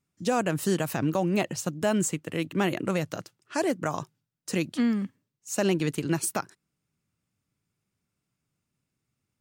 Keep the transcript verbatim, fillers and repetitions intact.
gör den fyra, fem gånger så att den sitter i ryggmärgen. Då vet du att här är ett bra, trygg. Mm. Sen lägger vi till nästa.